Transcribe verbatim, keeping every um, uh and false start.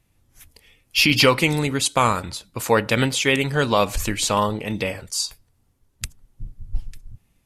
She jokingly responds, before demonstrating her love through song and dance.